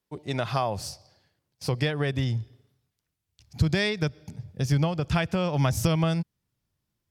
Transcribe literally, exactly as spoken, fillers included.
in the house. So get ready. Today, the, as you know, the title of my sermon